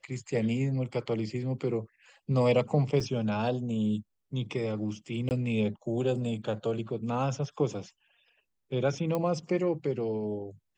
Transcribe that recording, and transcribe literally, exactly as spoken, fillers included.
cristianismo, el catolicismo, pero no era confesional, ni, ni que de agustinos, ni de curas, ni de católicos, nada de esas cosas. Era así nomás, pero, pero